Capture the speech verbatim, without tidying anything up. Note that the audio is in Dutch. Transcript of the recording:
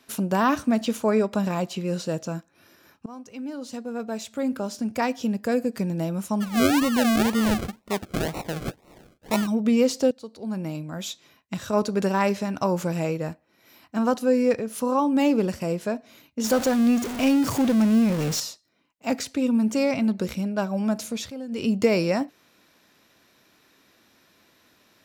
vandaag met je voor je op een rijtje wil zetten. Want inmiddels hebben we bij Springcast een kijkje in de keuken kunnen nemen van honderden miljoenen podcasts. Van hobbyisten tot ondernemers en grote bedrijven en overheden. En wat we je vooral mee willen geven is dat er niet één goede manier is. Experimenteer in het begin daarom met verschillende ideeën.